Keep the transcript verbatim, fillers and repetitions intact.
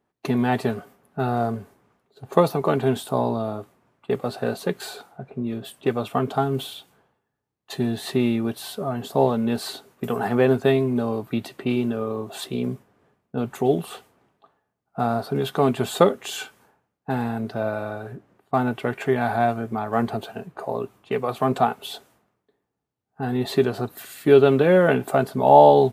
can imagine. Um, so first I'm going to install uh, J BOSS Header six. I can use J BOSS runtimes to see which are installed in this. We don't have anything, no V T P, no seam, no rules. Uh, so I'm just going to search and uh, find a directory I have with my runtimes in it called J BOSS runtimes. And you see there's a few of them there, and it finds them all